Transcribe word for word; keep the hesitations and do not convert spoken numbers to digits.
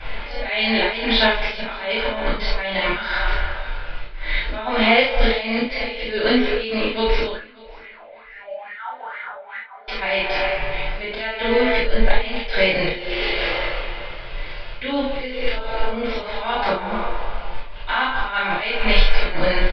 deine leidenschaftliche Eifer und deine Macht? Warum hältst du deinen Tempel uns gegenüber zurück? Mit der du für uns eingetreten bist. Du bist doch unser Vater. Abraham weiß nichts von uns.